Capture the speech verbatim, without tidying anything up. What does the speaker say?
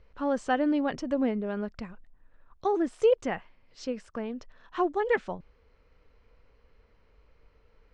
Paula suddenly went to the window and looked out. "Oh, Lisita!" she exclaimed. "How wonderful!"